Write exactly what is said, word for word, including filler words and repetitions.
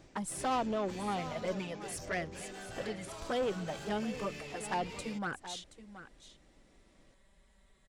I saw no wine at any of the spreads, but it is plain that young Brooke has had too much.